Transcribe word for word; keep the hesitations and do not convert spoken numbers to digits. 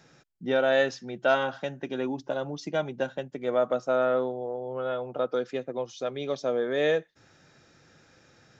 y ahora es mitad gente que le gusta la música, mitad gente que va a pasar una, un rato de fiesta con sus amigos, a beber.